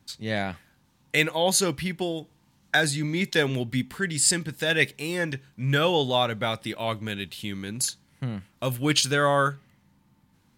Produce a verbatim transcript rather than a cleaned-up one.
Yeah. And also people, as you meet them, will be pretty sympathetic and know a lot about the augmented humans, hmm. of which there are